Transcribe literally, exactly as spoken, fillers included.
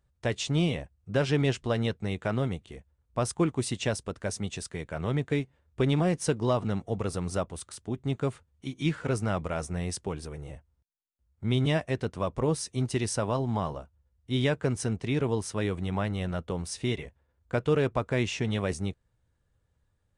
Точнее, даже межпланетной экономики, поскольку сейчас под космической экономикой понимается главным образом запуск спутников и их разнообразное использование. Меня этот вопрос интересовал мало, и я концентрировал свое внимание на том сфере, которая пока еще не возникла.